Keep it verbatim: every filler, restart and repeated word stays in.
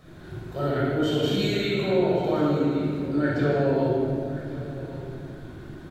con el recurso hídrico, con nuestro